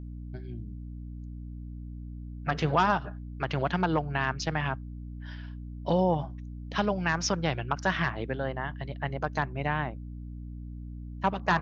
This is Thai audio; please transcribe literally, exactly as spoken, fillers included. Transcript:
อืมหมายถึงว่าหมายถึงว่าถ้ามันลงน้ำใช่ไหมครับโอ้ถ้าลงน้ำส่วนใหญ่มันมักจะหายไปเลยนะอันนี้อันนี้ประกันไม่ได้ถ้าประกัน